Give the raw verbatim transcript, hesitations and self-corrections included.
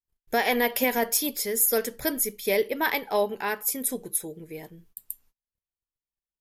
Bei einer Keratitis sollte prinzipiell immer ein Augenarzt hinzugezogen werden.